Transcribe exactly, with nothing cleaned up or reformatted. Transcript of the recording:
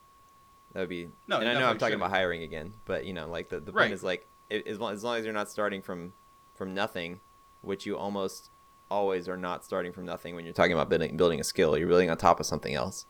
That would be. No, and I know I'm talking shouldn't. about hiring again, but you know, like the the right. point is like as long as long as you're not starting from from nothing, which you almost always are not starting from nothing when you're talking about building building a skill. You're building on top of something else.